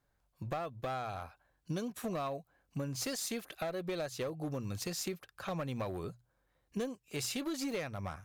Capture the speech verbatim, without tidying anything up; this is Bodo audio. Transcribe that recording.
बाब्बा, नों फुङाव मोनसे शिफ्ट आरो बेलासियाव गुबुन मोनसे शिफ्ट खामानि मावो। नों एसेबो जिराया नामा?